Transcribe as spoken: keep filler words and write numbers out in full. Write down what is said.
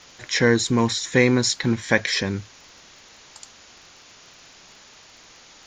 Architecture's most famous confection.